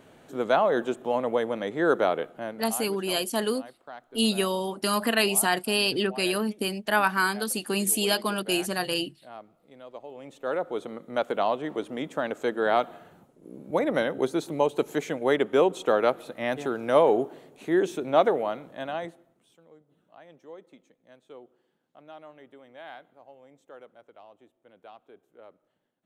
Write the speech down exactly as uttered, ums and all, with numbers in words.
la seguridad y salud, y yo tengo que revisar que lo que ellos estén trabajando sí coincida con lo que dice la ley. You know, the whole lean startup was a methodology, was me trying to figure out, wait a minute, was this the most efficient way to build startups? Answer, yeah. No. Here's another one, and I certainly, I enjoy teaching. And so I'm not only doing that, the whole lean startup methodology has been adopted uh,